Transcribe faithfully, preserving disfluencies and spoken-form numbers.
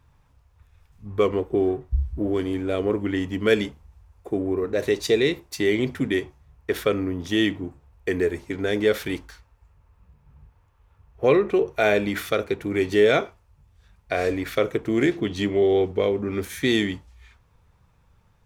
Bamako woni lamorgo leydi Mali ko wuro ɗate cele teeŋtude e fannu jeygu e nder hirnange Afrique. Holto Ali Farka Touré jeya? Ali Farka Touré ko jimowo bawɗo no feewi